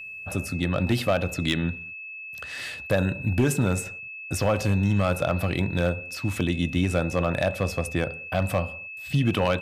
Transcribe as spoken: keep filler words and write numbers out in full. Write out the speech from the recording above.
weiterzugeben, an dich weiterzugeben. Denn ein Business sollte niemals einfach irgendeine zufällige Idee sein, sondern etwas, was dir einfach viel bedeutet.